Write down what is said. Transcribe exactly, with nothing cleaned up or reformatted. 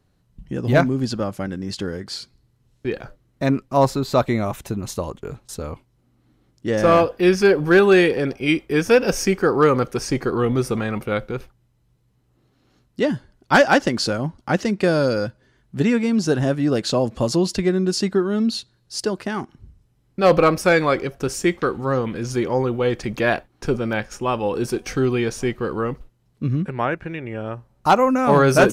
Yeah, the whole yeah. movie's about finding Easter eggs. Yeah. And also sucking off to nostalgia, so... Yeah. So, is it really an... E- is it a secret room if the secret room is the main objective? Yeah, I, I think so. I think uh, video games that have you, like, solve puzzles to get into secret rooms still count. No, but I'm saying, like, if the secret room is the only way to get to the next level, is it truly a secret room? Mm-hmm. In my opinion, yeah. I don't know. Or is That's